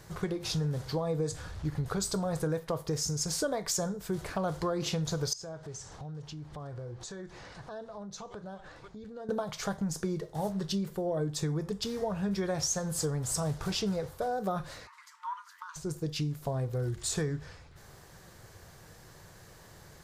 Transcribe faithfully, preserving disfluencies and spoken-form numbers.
prediction in the drivers. You can customize the liftoff distance to some extent through calibration to the surface on the G five oh two, and on top of that, even though the max tracking speed of the G four oh two with the G one hundred S sensor inside pushing it further, it's not as fast as the G five oh two.